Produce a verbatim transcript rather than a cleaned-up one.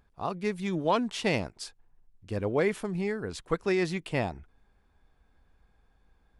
I'll give you one chance. Get away from here as quickly as you can.